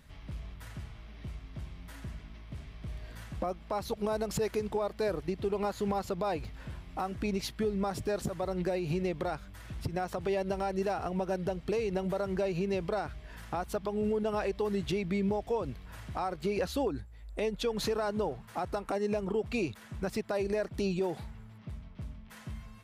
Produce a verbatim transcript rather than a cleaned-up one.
Pagpasok nga ng second quarter, dito na nga sumasabay ang Phoenix Fuelmaster sa Barangay Ginebra. Sinasabayan na nga nila ang magandang play ng Barangay Ginebra at sa pangunguna nga ito ni J B Mocon, R J Azul, Enchong Serrano at ang kanilang rookie na si Tyler Tio.